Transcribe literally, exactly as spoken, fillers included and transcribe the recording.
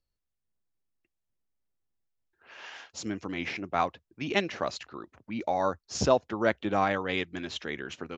Some information about the Entrust Group. We are self-directed I R A administrators for those